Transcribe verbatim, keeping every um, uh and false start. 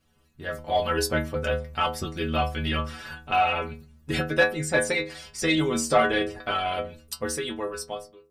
You have all my respect for that. Absolutely love Vanille. Um, yeah, but that being said, say say you were started, um, or say you were responsible.